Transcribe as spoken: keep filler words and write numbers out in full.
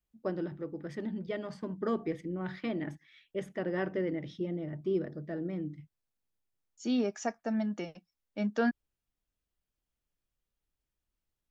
cuando las preocupaciones ya no son propias, sino ajenas, es cargarte de energía negativa totalmente. Sí, exactamente. Entonces,